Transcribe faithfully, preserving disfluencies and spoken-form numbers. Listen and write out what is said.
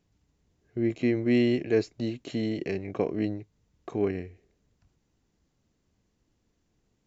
Wee Kim Wee Leslie Kee and Godwin Koay